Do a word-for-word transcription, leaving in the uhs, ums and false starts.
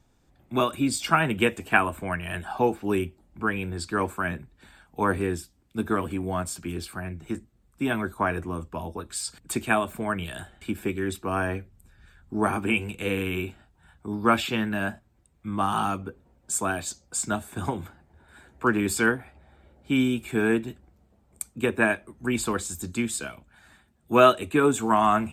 Well, he's trying to get to California and hopefully bringing his girlfriend or his the girl he wants to be his friend, his the unrequited love Bollocks, to California. He figures by robbing a Russian uh, mob slash snuff film producer, he could get that resources to do so. Well, it goes wrong.